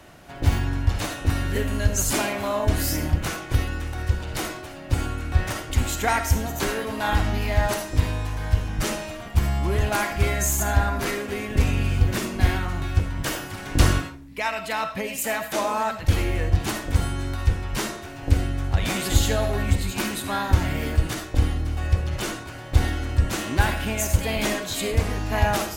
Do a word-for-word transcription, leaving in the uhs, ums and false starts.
Living in the same old sin. Two strikes and the third will knock me out. Well, I guess I'm really leaving now. Got a job pays half what I did. I use a shovel, used to use my head. And I can't stand chili pals.